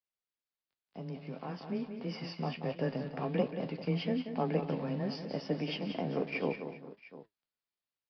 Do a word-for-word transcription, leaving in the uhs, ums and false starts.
And if you ask me, this is much better than public education, public awareness, exhibition, and roadshow.